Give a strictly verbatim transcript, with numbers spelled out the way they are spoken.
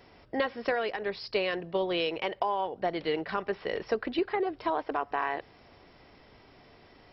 necessarily understand bullying and all that it encompasses. So could you kind of tell us about that?